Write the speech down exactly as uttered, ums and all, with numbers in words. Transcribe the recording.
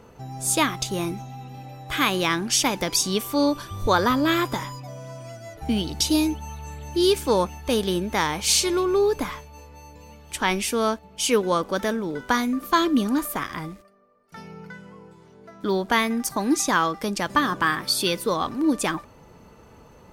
夏天，太阳晒得皮肤火辣辣的；雨天，衣服被淋得湿漉漉的。传说是我国的鲁班发明了伞。鲁班从小跟着爸爸学做木匠，